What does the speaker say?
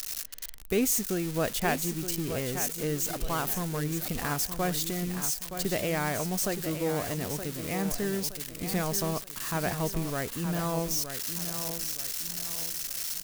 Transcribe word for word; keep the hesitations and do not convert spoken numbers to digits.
Basically, what ChatGPT is, is a platform where you can ask questions to the A I, almost like Google, and it will give you answers. You can also have it help you write emails.